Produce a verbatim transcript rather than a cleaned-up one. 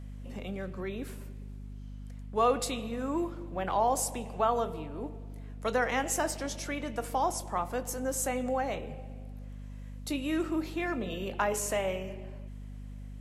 in your grief. Woe to you when all speak well of you, for their ancestors treated the false prophets in the same way. To you who hear me, I say,